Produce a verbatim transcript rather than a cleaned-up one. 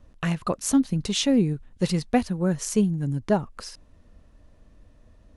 I have got something to show you that is better worth seeing than the ducks.